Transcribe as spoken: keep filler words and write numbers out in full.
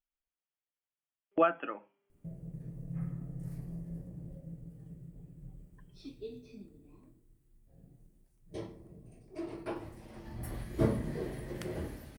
cuatro, 십일 층입니다.